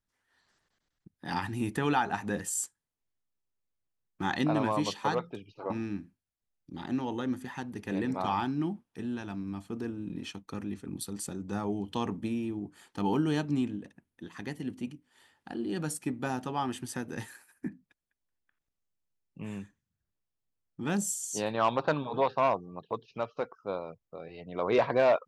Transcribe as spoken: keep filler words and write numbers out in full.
يعني تولع الأحداث. مع إن انا ما ما مفيش حد. اتفرجتش بصراحة. مم. مع إنه والله ما في حد يعني كلمته ما عنه إلا لما فضل يشكر لي في المسلسل ده وطار بيه و... طب أقول له يا ابني ال- الحاجات اللي بتيجي، قال لي إيه بسكبها طبعا مش مصدق. مم. بس. يعني عامة الموضوع صعب، ما تحطش نفسك في في- يعني لو هي حاجة